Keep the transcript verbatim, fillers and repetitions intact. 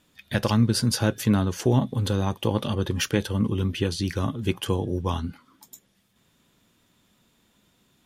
Er drang bis ins Halbfinale vor, unterlag dort aber dem späteren Olympiasieger Viktor Ruban.